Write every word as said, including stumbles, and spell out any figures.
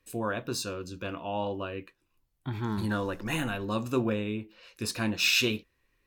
four episodes have been all like, mm-hmm. you know, like, man, I love the way this kind of shake